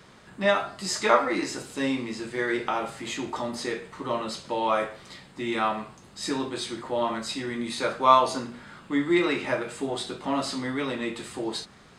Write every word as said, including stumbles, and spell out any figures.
Now, discovery as a theme is a very artificial concept put on us by the um, syllabus requirements here in New South Wales, and we really have it forced upon us, and we really need to force